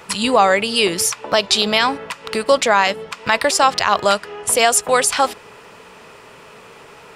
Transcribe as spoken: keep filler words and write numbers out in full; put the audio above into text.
you already use, like Gmail, Google Drive, Microsoft Outlook, Salesforce Health.